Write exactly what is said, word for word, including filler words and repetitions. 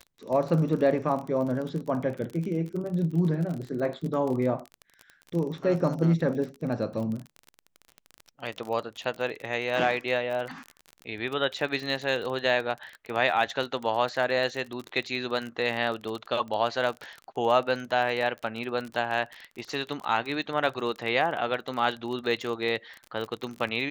और सब भी जो डेयरी फार्म के ऑनर है उससे कांटेक्ट करके कि एक में जो दूध है ना, जैसे लाइक सुधा हो गया, तो उसका एक कंपनी स्टैब्लिश करना चाहता हूँ मैं। ये तो बहुत अच्छा तर है यार आइडिया यार, ये भी बहुत अच्छा बिजनेस है हो जाएगा कि भाई आजकल तो बहुत सारे ऐसे दूध के चीज बनते हैं, अब दूध का बहुत सारा खोआ बनता है यार, पनीर बनता है, इससे तो तुम आगे भी तुम्हारा ग्रोथ है यार। अगर तुम आज दूध बेचोगे, कल को तुम पनीर